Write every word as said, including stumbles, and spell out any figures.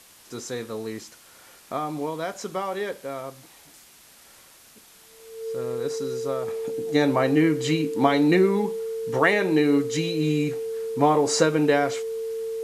to say the least. Um, well, that's about it. Uh, so this is uh, again my new G, my new, brand new G E Model seven dash